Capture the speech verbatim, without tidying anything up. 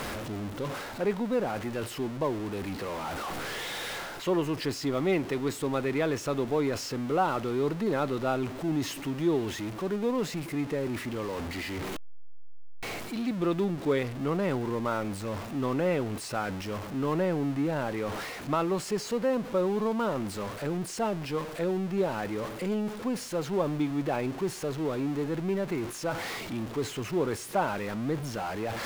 appunto, recuperati dal suo baule ritrovato. Solo successivamente questo materiale è stato poi assemblato e ordinato da alcuni studiosi con rigorosi criteri filologici. Il libro dunque non è un romanzo, non è un saggio, non è un diario, ma allo stesso tempo è un romanzo, è un saggio, è un diario, e in questa sua ambiguità, in questa sua indeterminatezza, in questo suo restare a mezz'aria,